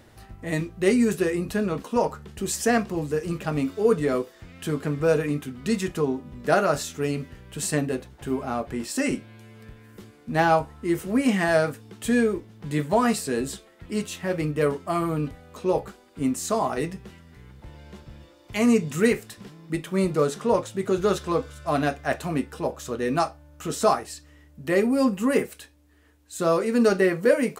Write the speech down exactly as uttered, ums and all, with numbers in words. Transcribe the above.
And they use the internal clock to sample the incoming audio to convert it into digital data stream to send it to our P C. Now, if we have two devices, each having their own clock inside, any drift between those clocks, because those clocks are not atomic clocks, so they're not precise, they will drift. So even though they're very